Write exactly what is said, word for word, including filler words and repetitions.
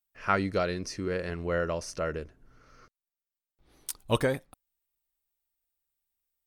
how you got into it and where it all started. Okay.